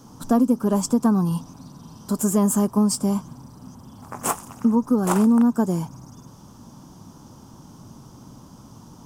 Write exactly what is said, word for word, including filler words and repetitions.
二人で暮らしてたのに突然再婚して、僕は家の中で